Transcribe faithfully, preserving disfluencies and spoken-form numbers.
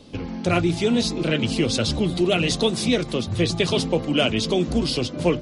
Tradiciones religiosas, culturales, conciertos, festejos populares, concursos, folclore.